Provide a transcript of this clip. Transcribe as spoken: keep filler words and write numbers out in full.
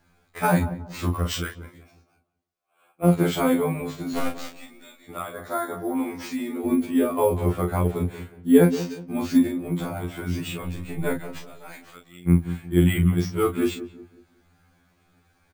Kein Zuckerschlecken. Nach der Scheidung musste sie mit Kindern in eine kleine Wohnung ziehen und ihr Auto verkaufen. Jetzt muss sie den Unterhalt für sich und die Kinder ganz allein verdienen. Ihr Leben ist wirklich